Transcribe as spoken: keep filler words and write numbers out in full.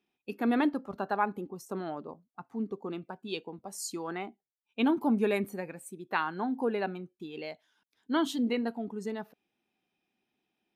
Il cambiamento è portato avanti in questo modo, appunto con empatia e compassione, e non con violenza ed aggressività, non con le lamentele, non scendendo a conclusioni aff